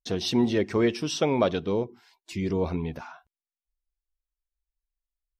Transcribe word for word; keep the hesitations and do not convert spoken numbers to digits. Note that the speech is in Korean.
심지어 교회 출석마저도 뒤로 합니다.